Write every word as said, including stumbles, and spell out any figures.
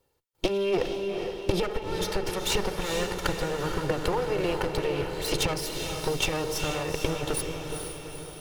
И я понимаю, что это вообще-то проект, который вы готовили, который сейчас, получается, имеет успех.